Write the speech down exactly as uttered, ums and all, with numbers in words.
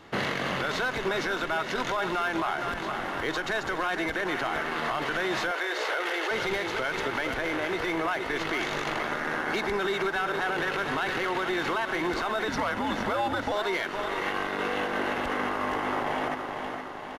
The circuit measures about two point nine miles. It's a test of riding at any time. On today's surface, only racing experts could maintain anything like this speed. Keeping the lead without apparent effort, Mike Hailwood is lapping some of its rivals well before the end.